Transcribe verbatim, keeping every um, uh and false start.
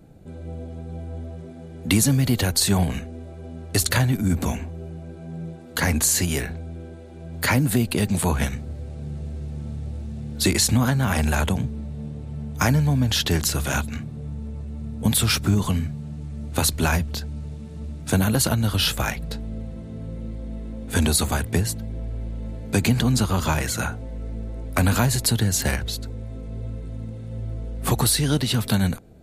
Diese Meditation ist keine Übung, kein Ziel, kein Weg irgendwohin. Sie ist nur eine Einladung, einen Moment still zu werden und zu spüren, was bleibt, wenn alles andere schweigt. Wenn du soweit bist, beginnt unsere Reise, eine Reise zu dir selbst. Fokussiere dich auf deinen